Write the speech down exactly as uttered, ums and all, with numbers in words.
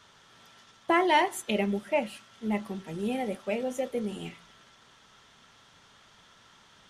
Palas era mujer, la compañera de juegos de Atenea.